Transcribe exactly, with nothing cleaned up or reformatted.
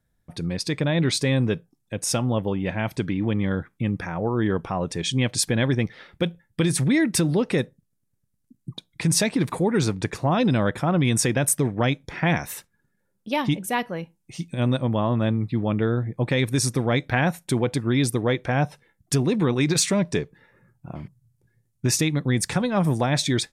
optimistic, and I understand that at some level you have to be when you're in power or you're a politician. You have to spin everything. But but it's weird to look at consecutive quarters of decline in our economy and say that's the right path. Yeah, he, exactly. He, and the, well, and then you wonder, okay, if this is the right path, to what degree is the right path deliberately destructive? Um, the statement reads, coming off of last year's